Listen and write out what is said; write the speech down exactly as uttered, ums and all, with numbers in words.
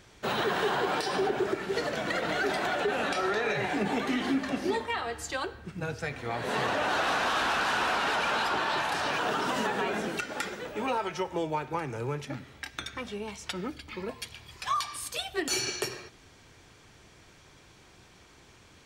Oh, really? More cowards, John? No, thank you, I'm fine. You will have a drop more white wine, though, won't you? Thank you, yes. Mm-hmm. Probably. Oh, Stephen!